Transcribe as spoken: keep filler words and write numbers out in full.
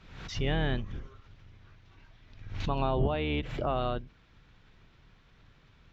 Yan. Mga white uh,